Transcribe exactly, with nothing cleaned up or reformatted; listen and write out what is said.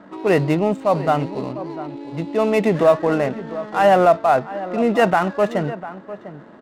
করে দ্বিগুণ সব দান করুন। দ্বিতীয় মেয়েটি দোয়া করলেন, আয় আল্লাহ পাক, তিনি যা দান করেছেন